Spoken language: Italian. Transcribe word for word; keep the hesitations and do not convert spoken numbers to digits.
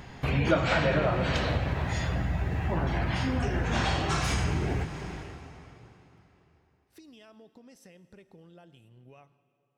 공장 다 내려가면 finiamo come sempre con la lingua.